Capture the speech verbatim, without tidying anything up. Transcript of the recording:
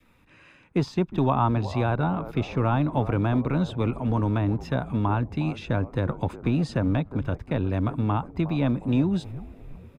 Is-sibt huwa għamel żjara fix-Shrine of Remembrance u l-Monument Malti Shelter of Peace hemmhekk meta tkellem ma' T V M News.